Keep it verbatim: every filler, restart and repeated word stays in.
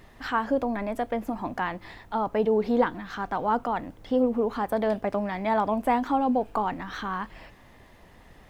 นะคะคือตรงนั้นเนี่ยจะเป็นส่วนของการเอ่อไปดูทีหลังนะคะแต่ว่าก่อนที่คุณลูกค้าจะเดินไปตรงนั้นเนี่ยเราต้องแจ้งเข้าระบบก่อนนะคะ